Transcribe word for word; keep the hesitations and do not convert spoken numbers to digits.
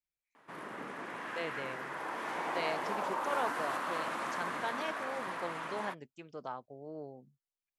네네. 네 되게 좋더라고요. 그 잠깐 해도 뭔가 운동한 느낌도 나고.